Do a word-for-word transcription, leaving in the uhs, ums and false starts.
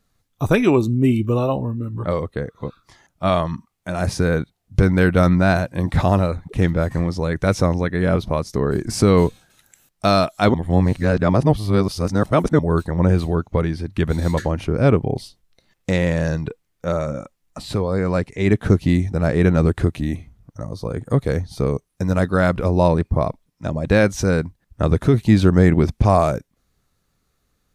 I think it was me, but I don't remember. Oh, okay. Well, um, and I said, been there, done that. And Kana came back and was like, that sounds like a YabsPod story. So uh, I went from home, guy down my nose, never found it work. And one of his work buddies had given him a bunch of edibles. And uh, so I like ate a cookie, then I ate another cookie. And I was like, okay. So, and then I grabbed a lollipop. Now, my dad said, now the cookies are made with pot.